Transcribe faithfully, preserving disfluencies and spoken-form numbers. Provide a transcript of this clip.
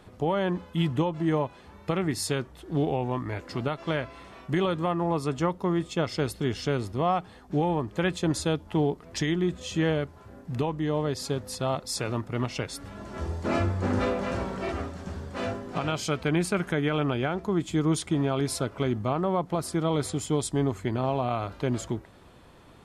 poen i dobio prvi set u ovom meču. Dakle, bilo je dva nula za Đokovića, šest tri, šest dva. U ovom trećem setu Čilić je dobio ovaj set sa sedam prema šest. A naša tenisarka Jelena Janković i Ruskinja Alisa Klejbanova plasirale su se u osminu finala teniskog